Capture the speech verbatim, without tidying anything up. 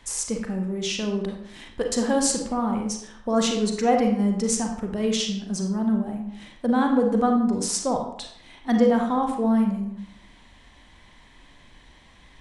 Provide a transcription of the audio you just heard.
stick over his shoulder, but to her surprise, while she was dreading their disapprobation as a runaway, the man with the bundle stopped, and in a half-whining,